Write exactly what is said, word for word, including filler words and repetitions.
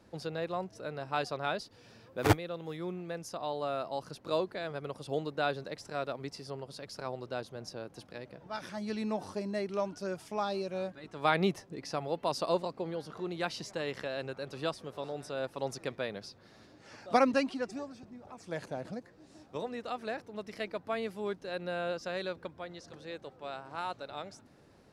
Ons in Nederland en uh, huis aan huis. We hebben meer dan een miljoen mensen al, uh, al gesproken en we hebben nog eens honderdduizend extra. De ambitie is om nog eens extra honderdduizend mensen te spreken. Waar gaan jullie nog in Nederland uh, flyeren? Weten waar niet. Ik zou maar oppassen. Overal kom je onze groene jasjes tegen en het enthousiasme van onze, van onze campaigners. Waarom denk je dat Wilders het nu aflegt eigenlijk? Waarom hij het aflegt? Omdat hij geen campagne voert en uh, zijn hele campagne is gebaseerd op uh, haat en angst.